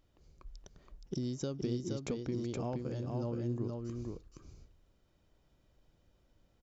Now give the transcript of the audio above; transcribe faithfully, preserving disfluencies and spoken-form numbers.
Elizabeth is dropping me off at Loring Road.